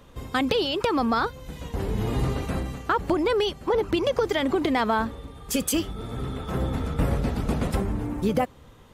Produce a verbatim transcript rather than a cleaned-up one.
అంటే ఏంటమ్మమ్మా? ఆ పున్నమి మన పిన్ని కూతురు అనుకుంటున్నావా? చిచ్చి, ఇద